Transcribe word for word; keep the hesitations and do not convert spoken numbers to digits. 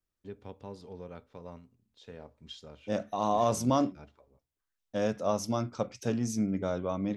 Böyle papaz olarak falan şey yapmışlar. E, A- Azman, düşünmüşler falan. evet, Azman kapitalizmdi galiba.